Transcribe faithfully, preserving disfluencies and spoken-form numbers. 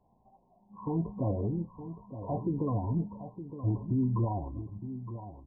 Frank Barry, Kathy Grant, and Hugh Grant.